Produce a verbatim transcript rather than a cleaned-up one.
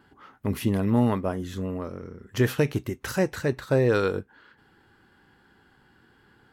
Donc finalement, bah, ils ont euh, Jeffrey qui était très très très euh,